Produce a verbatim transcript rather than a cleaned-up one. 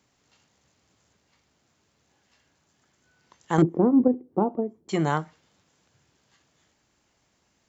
ансамбль папа стена